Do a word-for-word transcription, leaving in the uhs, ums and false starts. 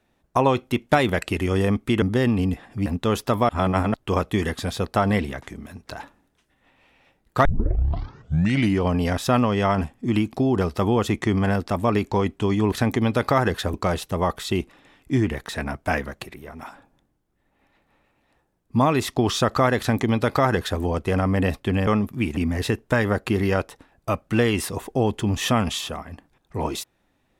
aloitti päiväkirjojen pidon Bennin viisitoista vanhana tuhatyhdeksänsataaneljäkymmentä. Miljoonia sanojaan yli kuudelta vuosikymmeneltä valikoitui yhdeksänkymmentäkahdeksan julkaistavaksi yhdeksänä päiväkirjana. Maaliskuussa kahdeksankymmentäkahdeksanvuotiaana menehtyneen on viimeiset päiväkirjat A Place of Autumn Sunshine loist.